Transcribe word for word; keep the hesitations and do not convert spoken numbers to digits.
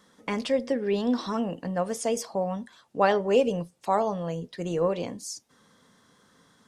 Entered the ring hung an oversized horn while waving forlornly to the audience.